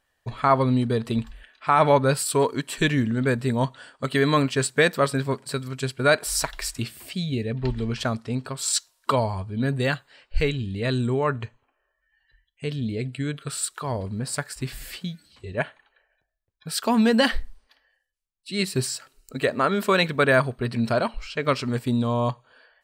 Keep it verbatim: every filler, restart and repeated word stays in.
Her var det mye bedre ting. Her var det så utrolig mye bedre ting også. Ok, vi mangler chestplate. Hva er det snitt for, for chestplate der? sekstifire bodler over chanting. Hva skal vi med det? Hellige lord. Hellige Gud, hva skal vi med sekstifire? Hva skal vi med det? Jesus. Ok, nei, men vi får egentlig bare hoppe litt rundt her da. Se kanskje vi finner noe